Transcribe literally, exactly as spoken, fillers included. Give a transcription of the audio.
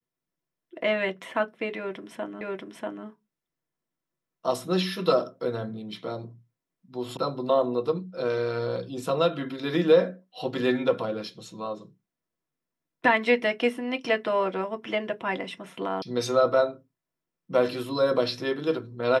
Evet, hak veriyorum sana, veriyorum sana. Aslında şu da önemliymiş. Ben bu sorudan bunu anladım. Eee, insanlar birbirleriyle hobilerini de paylaşması lazım. Bence de kesinlikle doğru. Hobilerini de paylaşması lazım. Şimdi mesela ben belki Zula'ya başlayabilirim. Merak